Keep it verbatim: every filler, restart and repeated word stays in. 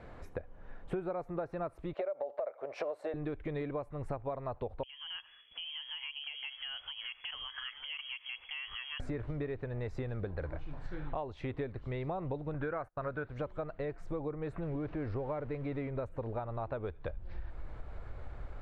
Сөз арасында Сенат спикері былтыр Күншығыс елінде өткен елбасының сапарына тоқталып, серпін беретініне сенім білдірді. Ал шетелдік мейман бұл күндері Астанада өтіп жатқан экспо көрмесінің өте жоғары деңгейде ұйымдастырылғанын атап өтті.